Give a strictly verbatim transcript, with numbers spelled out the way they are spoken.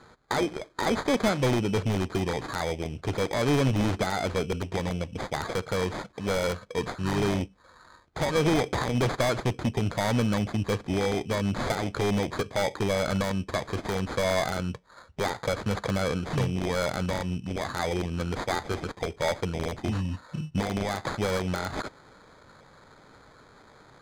I I still can't believe that this movie predates Halloween, because like, everyone views that as like the beginning of the slasher curse, where it's really... Technically it kind of starts with Peeping Tom in nineteen fifty-eight, then Psycho makes it popular, and then Texas Chainsaw and Black Christmas come out in the same year, and then you get Halloween, and the slashers just take off in the eighties. Mm-hmm. Maniacs wearing masks.